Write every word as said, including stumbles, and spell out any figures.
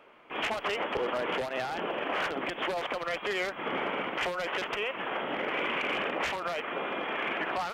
twenty. four right twenty I. So good swells coming right through here. four right fifteen. four right. You're climbing.